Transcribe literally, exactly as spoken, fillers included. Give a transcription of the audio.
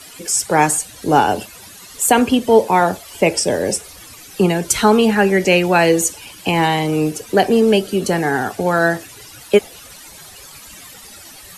express love. Some people are fixers. You know, tell me how your day was and let me make you dinner, or